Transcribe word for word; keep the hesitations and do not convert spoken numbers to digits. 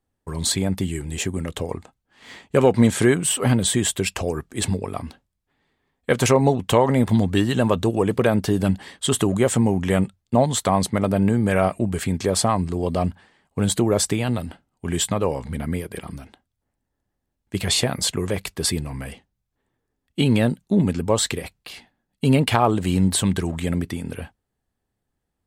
morgon sent i juni tjugohundratolv. Jag var på min frus och hennes systers torp i Småland. Eftersom mottagningen på mobilen var dålig på den tiden så stod jag förmodligen någonstans mellan den numera obefintliga sandlådan och den stora stenen och lyssnade av mina meddelanden. Vilka känslor väcktes inom mig. Ingen omedelbar skräck. Ingen kall vind som drog genom mitt inre.